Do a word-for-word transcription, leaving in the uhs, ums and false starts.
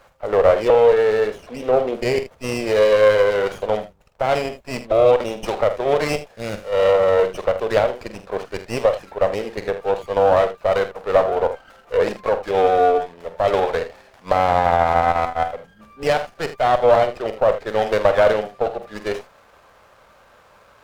Allora, io eh, sui nomi detti eh, sono tanti buoni giocatori, mm. eh, giocatori anche di prospettiva sicuramente che possono alzare il proprio lavoro, eh, il proprio valore, ma mi aspettavo anche un qualche nome magari un poco più